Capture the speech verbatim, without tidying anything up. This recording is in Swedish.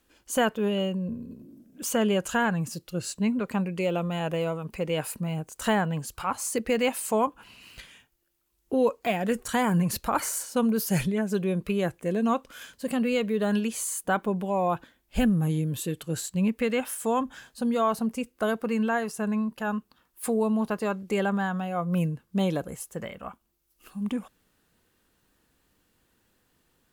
Säg att du är, säljer träningsutrustning. Då kan du dela med dig av en pdf med ett träningspass i pdf-form. Och är det ett träningspass som du säljer, alltså du är en P T eller något, så kan du erbjuda en lista på bra hemmagymsutrustning i pdf-form som jag som tittare på din livesändning kan få mot att jag delar med mig av min mailadress till dig då. Om du